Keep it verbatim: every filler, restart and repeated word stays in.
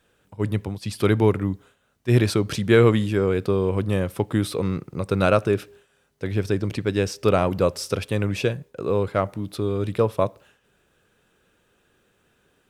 hodně pomocí storyboardů. Ty hry jsou příběhový, že jo? Je to hodně focus on, na ten narrativ, takže v tom případě se to dá udělat strašně jednoduše. Já to chápu, co říkal Fat.